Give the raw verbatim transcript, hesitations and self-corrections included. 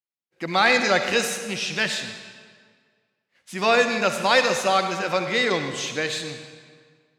Gemeinde der Christen schwächen. Sie wollten das Weitersagen des Evangeliums schwächen.